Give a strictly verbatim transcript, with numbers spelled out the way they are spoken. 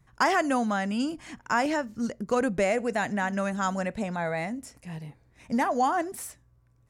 I had no money. I have go to bed without not knowing how I'm going to pay my rent. Got it. And not once.